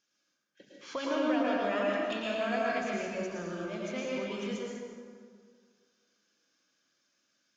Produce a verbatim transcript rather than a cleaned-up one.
Fue nombrado Grant en honor al presidente estadounidense Ulysses S.